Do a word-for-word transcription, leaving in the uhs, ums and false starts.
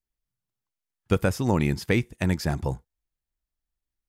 The Thessalonians' Faith and Example.